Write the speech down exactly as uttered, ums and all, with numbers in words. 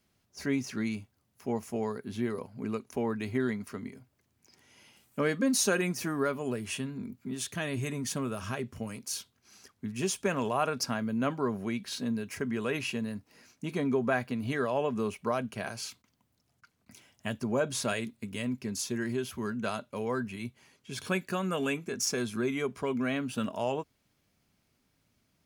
three three four four zero. We look forward to hearing from you. Now, we've been studying through Revelation, just kind of hitting some of the high points. We've just spent a lot of time, a number of weeks in the tribulation, and you can go back and hear all of those broadcasts at the website, again, consider his word dot org. Just click on the link that says radio programs and all of